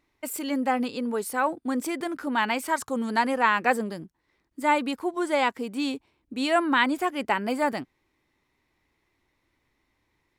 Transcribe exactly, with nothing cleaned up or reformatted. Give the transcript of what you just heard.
Gas सिलिन्डारनि इनभ'इसआव मोनसे दोनखोमानाय चार्जखौ नुनानै रागा जोंदों, जाय बेखौ बुजायाखै दि बेयो मानि थाखाय दान्नाय जादों।